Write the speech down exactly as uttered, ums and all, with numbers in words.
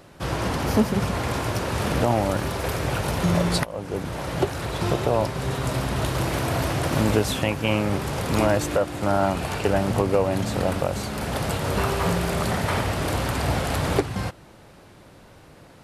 Don't worry. It's all good. Totoo. I'm just thinking mga stuff na kailangan ko gawin sa labas.